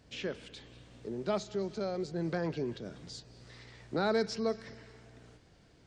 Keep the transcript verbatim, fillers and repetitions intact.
Shift in industrial terms and in banking terms. Now let's look